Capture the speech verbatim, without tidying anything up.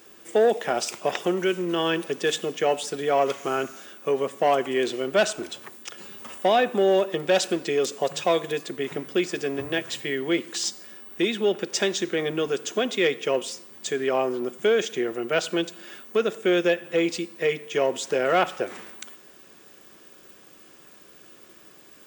forecast one hundred and nine additional jobs to the Isle of Man over five years of investment. Five more investment deals are targeted to be completed in the next few weeks. These will potentially bring another twenty-eight jobs to the island in the first year of investment, with a further eighty-eight jobs thereafter.